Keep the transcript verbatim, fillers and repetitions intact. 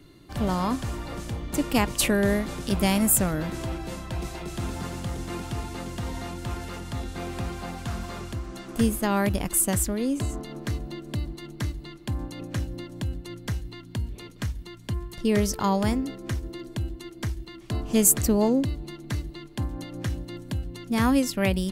Claw to capture a dinosaur. These are the accessories. Here's Owen, his tool. Now he's ready